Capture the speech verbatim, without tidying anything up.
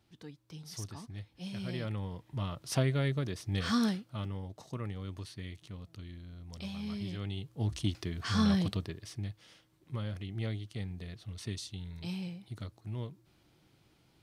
ると言っていいんですか？そうですね、えー、やはりあの、まあ、災害がですね、はい、あの心に及ぼす影響というものがまあ非常に大きいというふうなことでですね、えーはいまあ、やはり宮城県でその精神医学の